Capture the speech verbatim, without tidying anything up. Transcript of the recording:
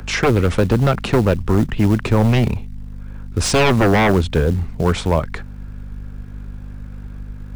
Sure that if I did not kill that brute, he would kill me. The sailor of the law was dead, worse luck.